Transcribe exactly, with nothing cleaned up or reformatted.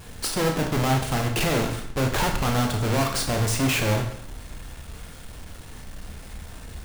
thought that we might find a cave, or cut one out of the rocks by the seashore.